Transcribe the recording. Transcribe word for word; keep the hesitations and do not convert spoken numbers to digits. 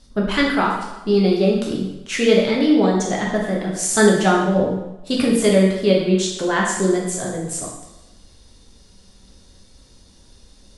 When Pencroft, being a Yankee, treated anyone to the epithet of son of John Bull, he considered he had reached the last limits of insult.